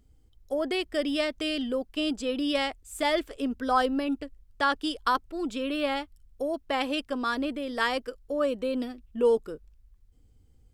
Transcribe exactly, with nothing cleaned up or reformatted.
ओह्दे करियै ते लोकें जेह्ड़ी ऐ सैल्फ इम्पलायमेंट ताकि आपूं जेह्ड़े ऐ ओह् पैहे कमाने दे लायक होए दे न लोक